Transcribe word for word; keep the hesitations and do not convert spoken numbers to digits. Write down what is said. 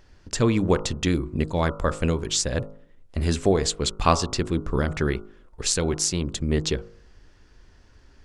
"Tell you what to do," Nikolai Parfenovich said, and his voice was positively peremptory, or so it seemed to Mitya.